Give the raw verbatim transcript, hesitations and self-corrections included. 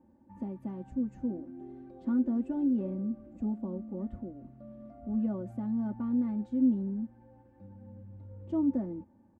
在在处处，常得庄严诸佛国土，无有三恶八难之名。众等